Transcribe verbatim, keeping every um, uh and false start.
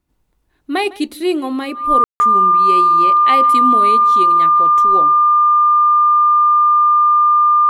Mae kit ring'o ma iporo chumbi e iye aeto imoye e chieng' nyaka otwo.